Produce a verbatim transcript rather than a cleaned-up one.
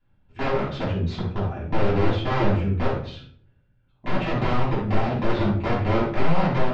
Fill oxygen supply, but as far as you get. Aren't you glad that God doesn't give you all that